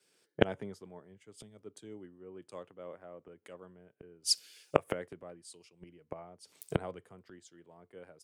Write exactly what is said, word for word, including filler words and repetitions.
and I think it's the more interesting of the two. We really talked about how the government is affected by these social media bots and how the country Sri Lanka has